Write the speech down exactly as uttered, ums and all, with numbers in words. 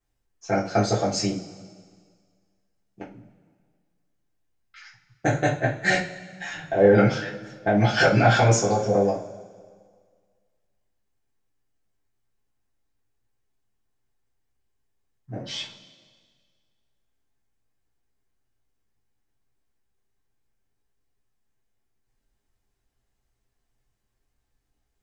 سنة خمسة وخمسين. أيوة، لما لما خدناها خمس مرات ورا بعض. ماشي.